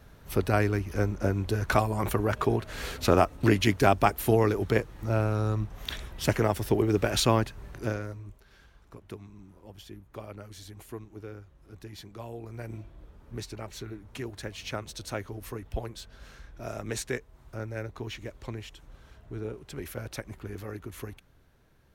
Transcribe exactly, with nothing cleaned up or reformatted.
for Daly and, and uh, Carline for record. So that rejigged our back four a little bit. Um, second half I thought we were the better side. Um, got done, obviously, got our noses in front with a, a decent goal, and then missed an absolute gilt-edged chance to take all three points. Uh, missed it, and then of course you get punished with a, to be fair, technically a very good free kick.